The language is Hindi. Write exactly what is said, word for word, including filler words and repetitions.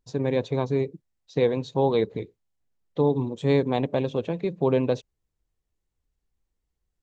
से मेरी अच्छी खासी सेविंग्स हो गई थी। तो मुझे मैंने पहले सोचा कि फूड इंडस्ट्री